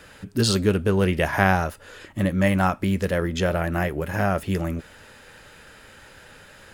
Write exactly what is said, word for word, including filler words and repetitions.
This is a good ability to have, and it may not be that every Jedi Knight would have healing.